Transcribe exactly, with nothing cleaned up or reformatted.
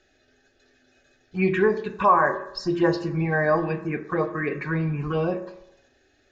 "You drift apart," suggested Muriel with the appropriate dreamy look.